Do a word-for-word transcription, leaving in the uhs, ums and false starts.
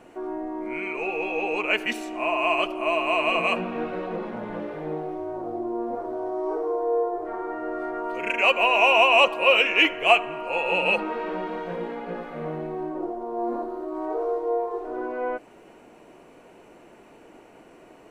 L'ora è fissata. Trabato l'inganno.